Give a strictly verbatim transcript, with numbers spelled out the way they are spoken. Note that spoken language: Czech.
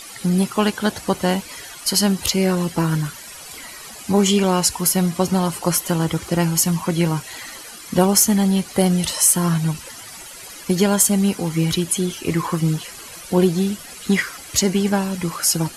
Několik let poté, co jsem přijala Pána. Boží lásku jsem poznala v kostele, do kterého jsem chodila. Dalo se na ně téměř sáhnout. Viděla jsem ji u věřících i duchovních, u lidí, v nich přebývá Duch Svatý.